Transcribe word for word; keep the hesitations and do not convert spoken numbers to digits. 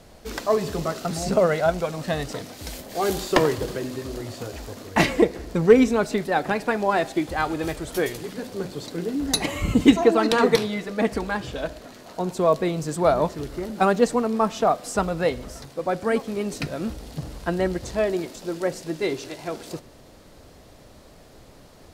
Oh, he's gone back to I'm normal. Sorry, I haven't got an alternative. I'm sorry that Ben didn't research properly. The reason I've scooped it out, can I explain why I've scooped it out with a metal spoon? You've left a metal spoon in there. It's because I'm now going to use a metal masher onto our beans as well. And I just want to mush up some of these. But by breaking into them and then returning it to the rest of the dish, it helps to